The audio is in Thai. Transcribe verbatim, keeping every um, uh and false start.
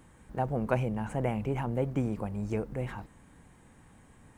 แล้วผมก็เห็นนักแสดงที่ทำได้ดีกว่านี้เยอะด้วยครับ